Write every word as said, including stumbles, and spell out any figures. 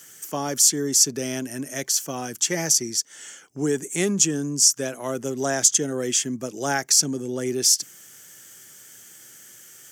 five Series sedan and X five chassis with engines that are the last generation but lack some of the latest